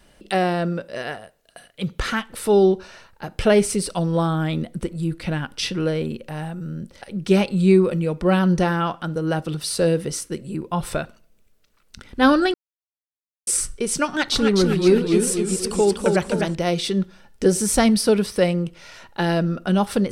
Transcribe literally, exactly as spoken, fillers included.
um, uh, impactful uh, places online that you can actually um, get you and your brand out and the level of service that you offer. Now on LinkedIn, it's, it's not actually a review, it's, it's, it's called a recommendation, does the same sort of thing, um, and often it's